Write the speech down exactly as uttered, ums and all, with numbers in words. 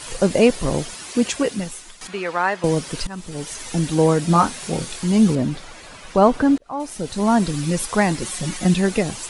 fifth of April, which witnessed the arrival of the Temples and Lord Montfort in England, welcomed also to London Miss Grandison and her guests.